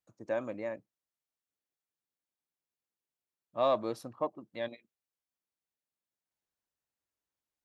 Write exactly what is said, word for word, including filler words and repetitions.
تتعمل يعني. آه، بس نخطط يعني